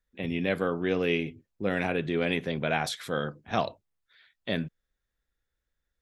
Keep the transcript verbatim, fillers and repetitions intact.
and you never really learn how to do anything but ask for help. And